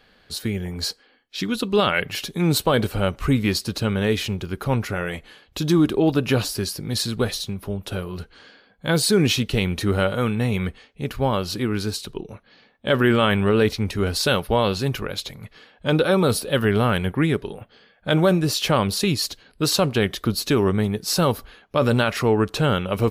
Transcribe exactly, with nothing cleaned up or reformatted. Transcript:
feelings. She was obliged, in spite of her previous determination to the contrary, to do it all the justice that Missus Weston foretold. As soon as she came to her own name, it was irresistible. Every line relating to herself was interesting, and almost every line agreeable, and when this charm ceased, the subject could still remain itself by the natural return of her